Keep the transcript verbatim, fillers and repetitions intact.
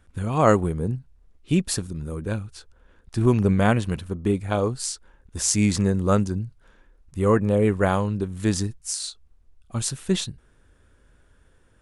There are women, heaps of them no doubt, to whom the management of a big house, the season in London, the ordinary round of visits, are sufficient.